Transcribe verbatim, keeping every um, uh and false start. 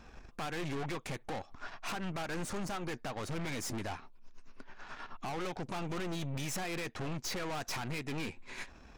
발을 요격했고 한 발은 손상됐다고 설명했습니다. 아울러 국방부는 이 미사일의 동체와 잔해 등이